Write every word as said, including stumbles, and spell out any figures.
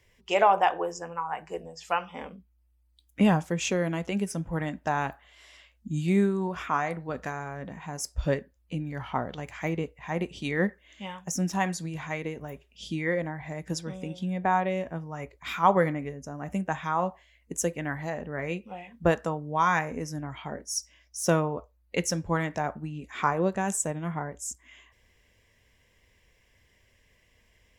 get all that wisdom and all that goodness from him. Yeah, for sure. And I think it's important that you hide what God has put in your heart. Like hide it, hide it here. Yeah. Sometimes we hide it like here in our head because we're mm. thinking about it of like how we're going to get it done. I think the how, it's like in our head, right? Right. But the why is in our hearts. So it's important that we hide what God said in our hearts.